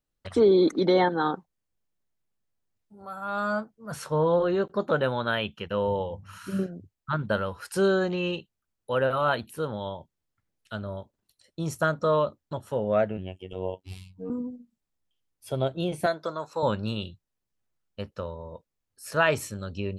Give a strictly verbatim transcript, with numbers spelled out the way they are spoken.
口入れやな。まあ、まあ、そういうことでもないけど、うん。なんだろう、普通に、俺はいつも、あの、インスタントのフォーはあるんやけど、うん。そのインスタントのフォーに、えっと、スライスの牛